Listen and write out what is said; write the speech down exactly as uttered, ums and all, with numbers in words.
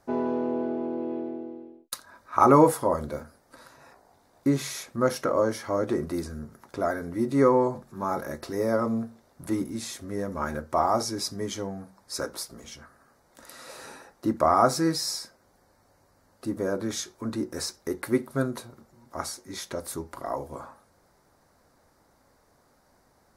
Hallo Freunde, ich möchte euch heute in diesem kleinen Video mal erklären, wie ich mir meine Basismischung selbst mische. Die Basis, die werde ich und die das Equipment, was ich dazu brauche.